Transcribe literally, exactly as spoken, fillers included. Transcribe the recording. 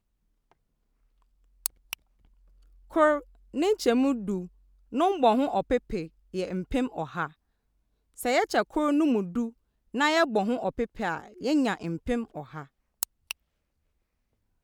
Kor ne nkyɛmu du no mbɔho ɔpepe yɛ mpem ɔha. Sɛ yɛkyɛ kor no mu du na yɛbɔ ho ɔpepe a, yenya mpem ɔha.